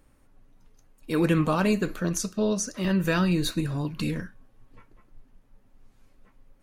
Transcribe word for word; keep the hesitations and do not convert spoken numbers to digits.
It would embody the principles and values we hold dear.